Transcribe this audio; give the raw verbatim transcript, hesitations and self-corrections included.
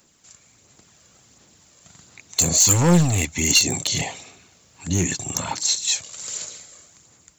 Танцевальные песенки девятнадцать.